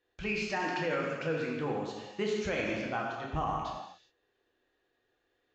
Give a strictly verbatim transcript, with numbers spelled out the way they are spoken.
Please stand clear of the closing doors. This train is about to depart.